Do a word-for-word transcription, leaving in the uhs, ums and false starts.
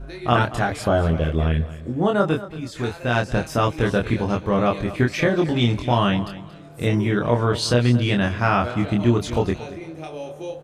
Not tax filing deadline. One other piece with that that's out there that people have brought up, if you're charitably inclined and you're over seventy and a half, you can do what's called a